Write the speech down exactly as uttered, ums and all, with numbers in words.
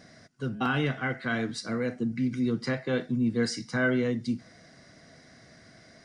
The Baia archives are at the Biblioteca Universitaria di